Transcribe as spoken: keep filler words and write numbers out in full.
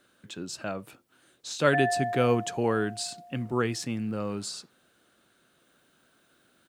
churches have started to go towards embracing those